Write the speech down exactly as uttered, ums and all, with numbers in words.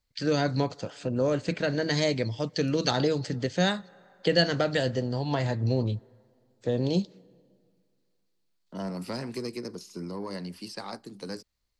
ابتدوا يهاجموا اكتر، فاللي هو الفكره ان انا هاجم احط اللود عليهم في الدفاع، كده انا ببعد ان هم يهاجموني. فاهمني؟ انا فاهم كده كده، بس اللي هو يعني في ساعات انت لازم